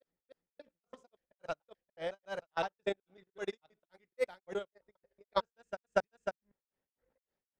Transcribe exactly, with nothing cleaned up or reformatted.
आज